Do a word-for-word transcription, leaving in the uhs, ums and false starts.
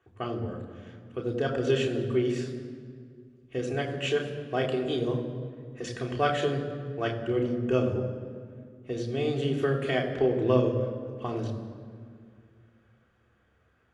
groundwork for the deposition of grease, his neckerchief like an eel, his complexion like dirty dough, his mangy fur cap pulled low upon his